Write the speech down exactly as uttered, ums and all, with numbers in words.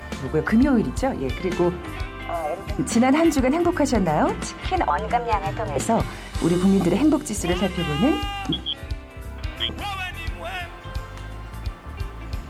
요거요, 금요일이죠. 예, 그리고 어, 지난 한 주간 행복하셨나요? 치킨 언급량을 통해서 우리 국민들의 행복 지수를 살펴보는